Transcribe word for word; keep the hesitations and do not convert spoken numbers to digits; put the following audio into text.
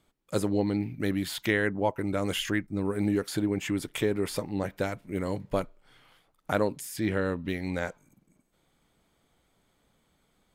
as a woman, maybe scared walking down the street in, the, in New York City when she was a kid or something like that, you know, but I don't see her being that